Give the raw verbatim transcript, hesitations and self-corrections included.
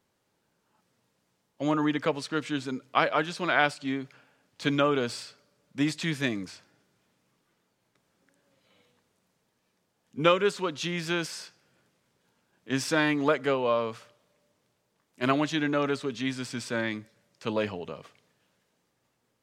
I want to read a couple scriptures, and I, I just want to ask you to notice these two things. Notice what Jesus is saying, let go of. And I want you to notice what Jesus is saying to lay hold of.